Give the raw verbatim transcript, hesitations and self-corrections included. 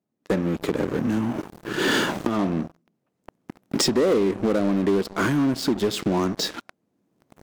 than we could ever know. Um, today, what I want to do is I honestly just want